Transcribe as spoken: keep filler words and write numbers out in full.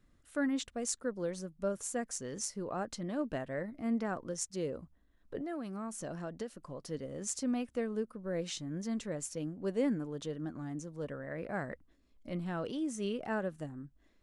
furnished by scribblers of both sexes who ought to know better and doubtless do, but knowing also how difficult it is to make their lucubrations interesting within the legitimate lines of literary art, and how easy out of them.